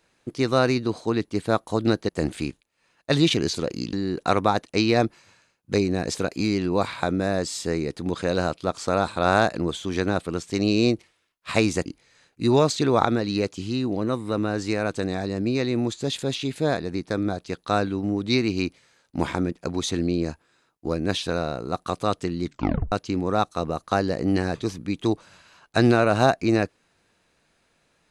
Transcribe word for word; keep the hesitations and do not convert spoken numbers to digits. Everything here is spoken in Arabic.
انتظار دخول اتفاق هدنة التنفيذ. الجيش الإسرائيلي أربعة أيام بين إسرائيل وحماس يتم خلالها إطلاق سراح رهائن والسجناء الفلسطينيين حيز يواصل عملياته، ونظم زيارة إعلامية لمستشفى الشفاء الذي تم اعتقال مديره محمد أبو سلمية، ونشر لقطات لقاءات مراقبة قال إنها تثبت أن رهائن